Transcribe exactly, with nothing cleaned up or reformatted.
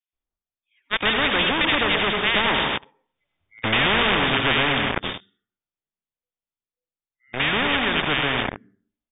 Remember, you could have just stopped millions of ants. Millions of ants.